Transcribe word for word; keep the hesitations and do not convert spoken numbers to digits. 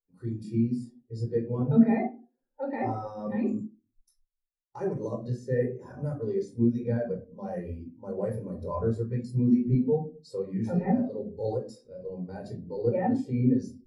Cream cheese is a big one. Okay. Okay. Um, nice. I would love to say, I'm not really a smoothie guy, but my my wife and my daughters are big smoothie people. So usually okay. that little bullet, that little magic bullet yeah. machine is